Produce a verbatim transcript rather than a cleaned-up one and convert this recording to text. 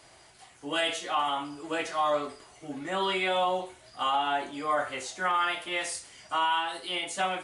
which um, which are Pumilio, uh, your Histrionicus, uh, and some of